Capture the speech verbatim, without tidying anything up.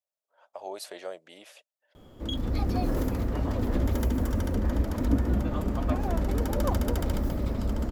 Arroz, feijão e bife.